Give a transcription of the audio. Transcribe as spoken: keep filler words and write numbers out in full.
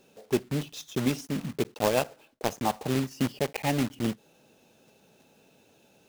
behauptet, nichts zu wissen und beteuert, dass Natalie sicher keinen Knie